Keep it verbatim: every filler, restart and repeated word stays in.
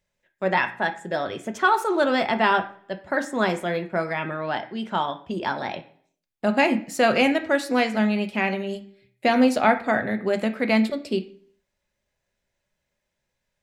for that flexibility. So tell us a little bit about the Personalized Learning Program, or what we call P L A. Okay, so in the Personalized Learning Academy, families are partnered with a credentialed teacher